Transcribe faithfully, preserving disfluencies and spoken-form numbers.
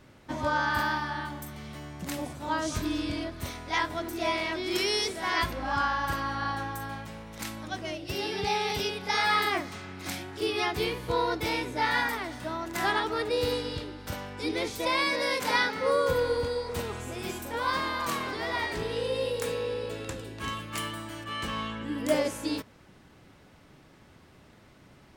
Pour franchir la frontière du savoir, recueillir l'héritage qui vient du fond des âges, dans, dans l'harmonie d'une chaîne d'amour, c'est l'histoire de la vie. Le